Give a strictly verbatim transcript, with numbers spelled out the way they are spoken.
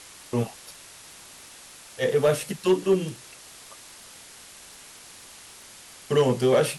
Pronto. É, eu acho que todo. Pronto, eu acho